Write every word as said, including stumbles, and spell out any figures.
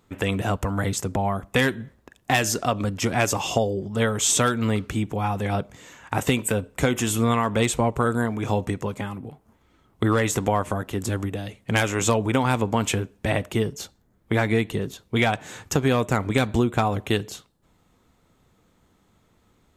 thing to help them raise the bar. There, as a as a whole, there are certainly people out there. Like, I think the coaches within our baseball program, we hold people accountable. We raise the bar for our kids every day, and as a result, we don't have a bunch of bad kids. We got good kids. We got, I tell people all the time, we got blue collar kids.